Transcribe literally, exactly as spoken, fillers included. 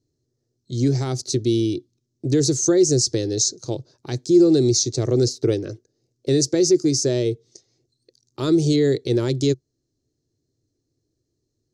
you have to be, there's a phrase in Spanish called aquí donde mis chicharrones truenan. And it's basically say, I'm here and I give